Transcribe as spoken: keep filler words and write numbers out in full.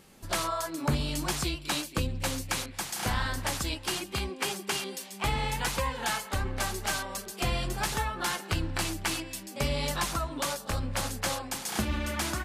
Muy, muy chiquitín, tin, tin, tan, tan chiquitín, tin, tin. Era aquel ratón, ton, ton, que encontró Martín, tin, tin, debajo un botón, ton, ton.